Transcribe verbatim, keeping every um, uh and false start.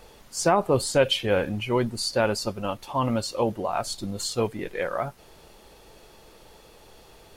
South Ossetia enjoyed the status of an autonomous oblast in the Soviet era.